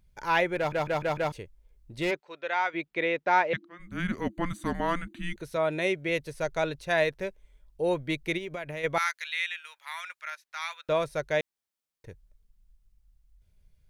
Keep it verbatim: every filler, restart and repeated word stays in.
आबि रहल अछि जे खुदरा विक्रेता एखन धरि अपन सामान ठीक सँ नहि बेच सकल छथि ओ बिक्री बढ़यबाक लेल लुभाओन प्रस्ताव दऽ सकथि।